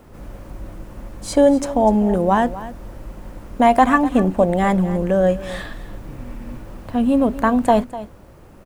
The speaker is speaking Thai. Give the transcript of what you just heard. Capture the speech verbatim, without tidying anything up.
ชื่นชมหรือว่าแม้กระทั่งเห็นผลงานของหนูเลยทั้งที่หนูตั้งใจ